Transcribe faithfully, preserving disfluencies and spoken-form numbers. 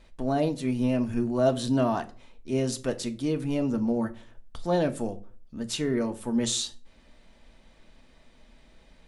Plain to him who loves not is but to give him the more plentiful material for mis